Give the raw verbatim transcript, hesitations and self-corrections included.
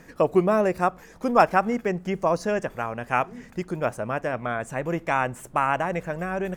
ขอบคุณมากเลยครับคุณวัดครับนี่เป็นกิฟต์วอเชอร์จากเรานะครับที่คุณวัดสามารถจะมาใช้บริการสปาได้ในครั้งหน้าด้วย